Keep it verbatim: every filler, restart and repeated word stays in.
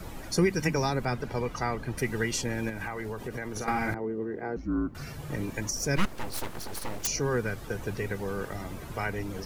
So we have to think a lot about the public cloud configuration and how we work with Amazon, how we work with Azure, and, and set up those services to ensure that, that the data we're um, providing is,